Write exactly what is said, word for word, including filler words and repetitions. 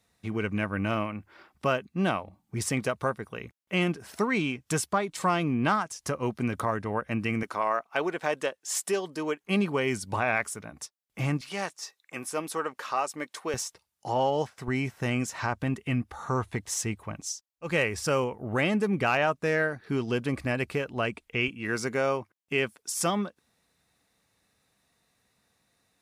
he would have never known. But no, we synced up perfectly. And three, despite trying not to open the car door and ding the car, I would have had to still do it anyways by accident. And yet, in some sort of cosmic twist, all three things happened in perfect sequence. Okay, so random guy out there who lived in Connecticut like eight years ago, if some